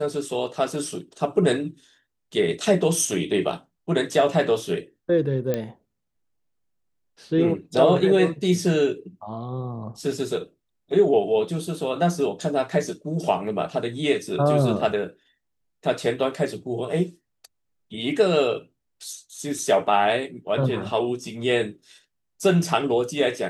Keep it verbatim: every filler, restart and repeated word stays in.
像是说它是属它不能给太多水，对吧？不能浇太多水。对对对，是因为嗯，然后因为浇了太多第一次哦，是是是，因为我我就是说那时我看它开始枯黄了嘛，它的叶子就是它嗯，的它前端开始枯黄，哎，以一个是小白完全嗯，毫无经验，正常逻辑来讲，